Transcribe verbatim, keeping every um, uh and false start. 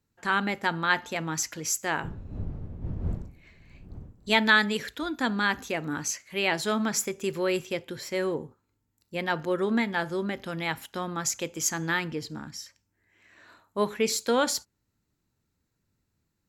κρατάμε τα μάτια μας κλειστά. Για να ανοιχτούν τα μάτια μας χρειαζόμαστε τη βοήθεια του Θεού, για να μπορούμε να δούμε τον εαυτό μας και τις ανάγκες μας. Ο Χριστός